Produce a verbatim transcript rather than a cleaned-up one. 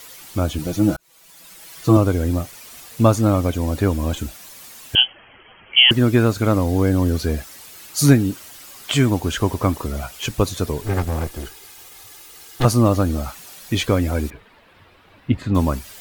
まあ心配すんな。そのあたりは今、松永課長が手を回してる。時の警察からの応援を要請、すでに中国四国管区から出発したと連絡が入っている。明日の朝には石川に入れる。いつの間に。